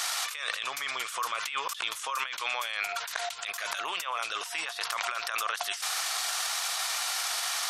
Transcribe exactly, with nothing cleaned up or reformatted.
en un mismo informativo se informe cómo en, en Cataluña o en Andalucía se están planteando restricciones.